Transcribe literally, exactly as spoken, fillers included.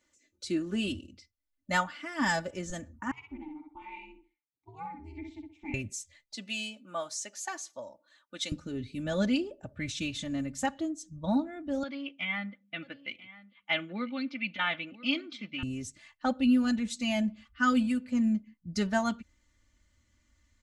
to lead. Now, HAVE is an acronym requiring four leadership traits to be most successful, which include humility, appreciation and acceptance, vulnerability, and empathy. And we're going to be diving into these, helping you understand how you can develop